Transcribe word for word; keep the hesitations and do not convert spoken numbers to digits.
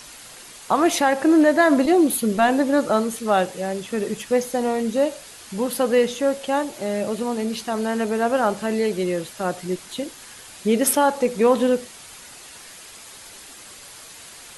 Ama şarkının neden biliyor musun? Bende biraz anısı var. Yani şöyle üç beş sene önce Bursa'da yaşıyorken e, o zaman eniştemlerle beraber Antalya'ya geliyoruz tatil için. Yedi saatlik yolculuk.